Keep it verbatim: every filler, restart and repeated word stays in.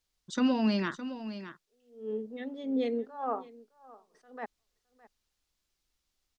ชั่วโมงเองอะอืมงั้นเย็นเย็นก็สักแบบ